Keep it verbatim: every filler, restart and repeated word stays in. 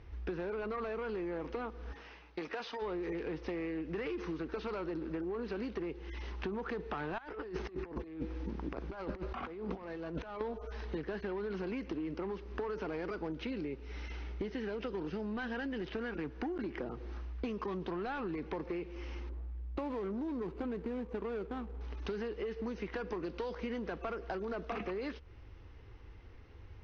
pese a haber ganado la guerra de la libertad. El caso eh, este, Dreyfus, el caso la, del, del vuelo de Salitre, tuvimos que pagar este, porque, claro, pues, pedimos por adelantado el caso del vuelo de Salitre y entramos pobres a la guerra con Chile. Y este es el acto de corrupción más grande de la historia de la República, incontrolable, porque todo el mundo está metido en este rollo acá. Entonces es muy fiscal porque todos quieren tapar alguna parte de eso.